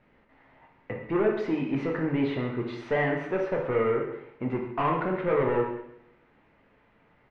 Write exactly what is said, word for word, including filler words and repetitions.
Epilepsy is a condition which sends the sufferer into uncontrollable